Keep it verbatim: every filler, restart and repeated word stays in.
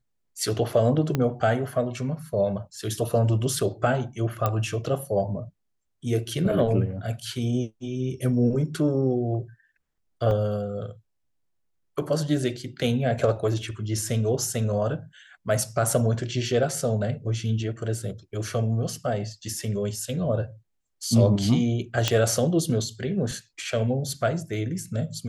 Se eu estou falando do meu pai, eu falo de uma forma. Se eu estou falando do seu pai, eu falo de outra forma. E aqui Olha que não. legal. Aqui é muito. Eu posso dizer que tem aquela coisa tipo de senhor, senhora, mas passa muito de geração, né? Hoje em dia, por exemplo, eu chamo meus pais de senhor e senhora. Só Uhum. que a geração dos meus primos chamam os pais deles, né? Os